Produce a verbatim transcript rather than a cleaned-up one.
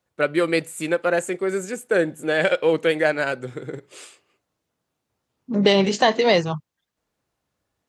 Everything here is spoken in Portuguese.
Para biomedicina parecem coisas distantes, né? Ou estou enganado? Bem distante mesmo.